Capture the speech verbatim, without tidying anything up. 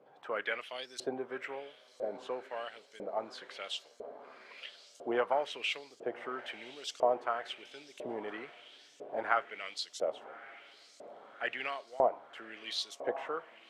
to identify this individual, and so far have been unsuccessful. We have also shown the picture to numerous contacts within the community and have been unsuccessful. I do not want to release this picture